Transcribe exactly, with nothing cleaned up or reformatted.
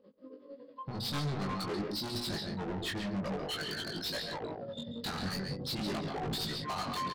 我相信佢知成個村路係喺成個，但係唔知有冇小巴嘅。